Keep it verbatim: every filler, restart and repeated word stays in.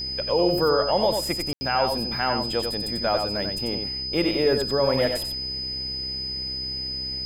over almost sixty thousand pounds just in two thousand nineteen. It is growing exponentially.